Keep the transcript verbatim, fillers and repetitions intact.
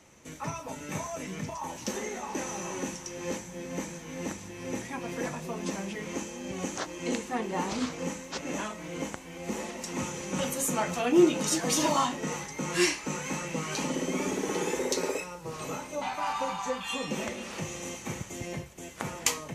I'm a party boss. Crap, I forgot my phone charger. Is your phone dying? No. It's a smartphone, you need to charge it a lot.